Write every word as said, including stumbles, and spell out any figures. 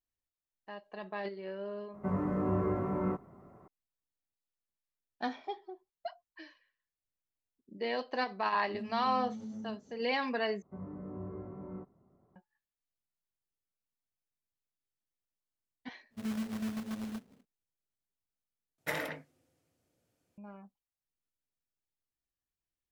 Tá trabalhando. Deu trabalho. Nossa, você lembra? Não.